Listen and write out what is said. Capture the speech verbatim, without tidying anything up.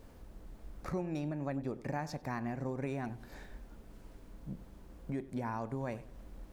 พรุ่งนี้มันวันหยุดราชการนะรู้เรื่องหยุดยาวด้วย